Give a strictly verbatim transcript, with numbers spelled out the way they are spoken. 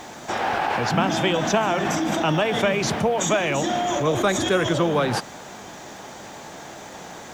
It's Mansfield Town, and they face Port Vale. Well, thanks, Derek, as always.